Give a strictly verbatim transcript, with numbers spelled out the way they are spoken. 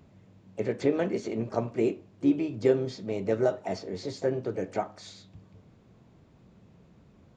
If the treatment is incomplete, T B germs may develop as resistance to the drugs.